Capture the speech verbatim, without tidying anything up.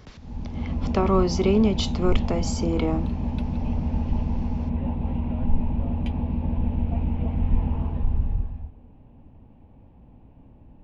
второе зрение четвертая серия